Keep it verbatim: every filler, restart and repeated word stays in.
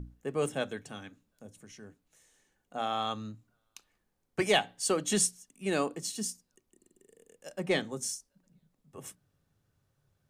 They both have their time. That's for sure. Um, but yeah, so just, you know, it's just, again, let's,